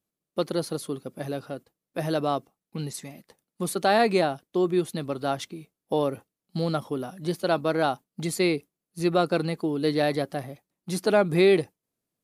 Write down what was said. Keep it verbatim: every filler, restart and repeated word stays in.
پطرس رسول کا پہلا خط پہلا باب انیسویں آیت۔ وہ ستایا گیا تو بھی اس نے برداشت کی اور منہ نہ کھولا، جس طرح برا جسے ذبح کرنے کو لے جایا جاتا ہے، جس طرح بھیڑ